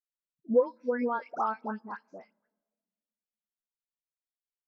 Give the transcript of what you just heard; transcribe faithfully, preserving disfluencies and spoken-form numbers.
Wait for what are fantastic.